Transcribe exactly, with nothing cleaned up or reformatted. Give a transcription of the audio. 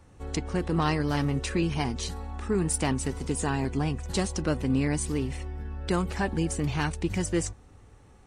To clip a Meyer lemon tree hedge, prune stems at the desired length just above the nearest leaf. Don't cut leaves in half because this